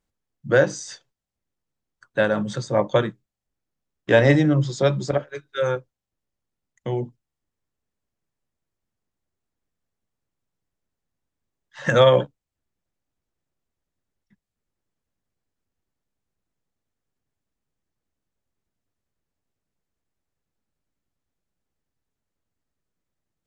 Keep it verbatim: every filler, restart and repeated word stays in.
بس لا لا، مسلسل عبقري. يعني هي دي من المسلسلات بصراحة اللي انت. أوه. اه.